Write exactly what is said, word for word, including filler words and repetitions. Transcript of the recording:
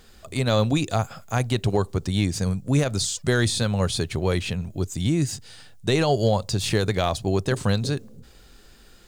You know, and we, I, I get to work with the youth, and we have this very similar situation with the youth. They don't want to share the gospel with their friends at